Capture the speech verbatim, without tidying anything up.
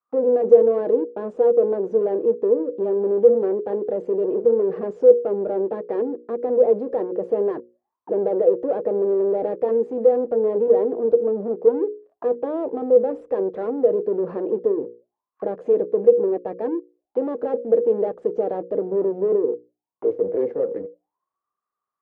lima Januari, pasal pemakzulan itu yang menuduh mantan presiden itu menghasut pemberontakan akan diajukan ke Senat. Lembaga itu akan menyelenggarakan sidang pengadilan untuk menghukum atau membebaskan Trump dari tuduhan itu. Fraksi Republik mengatakan Demokrat bertindak secara terburu-buru.